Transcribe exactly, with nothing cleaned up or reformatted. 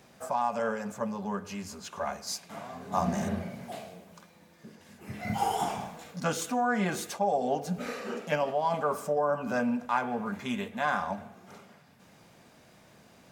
Father, and from the Lord Jesus Christ. Amen. The story is told in a longer form than I will repeat it now.